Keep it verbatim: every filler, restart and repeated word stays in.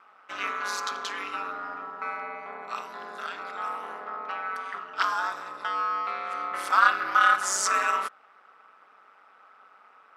Used to dream all night long. I find myself